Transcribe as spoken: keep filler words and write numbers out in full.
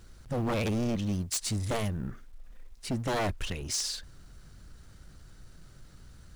The way leads to them, to their place.